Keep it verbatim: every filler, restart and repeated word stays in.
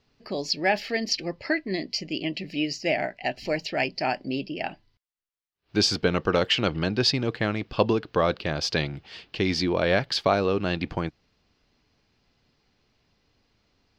articles referenced or pertinent to the interviews there at forthright dot media. This has been a production of Mendocino County Public Broadcasting, K Z Y X Philo ninety point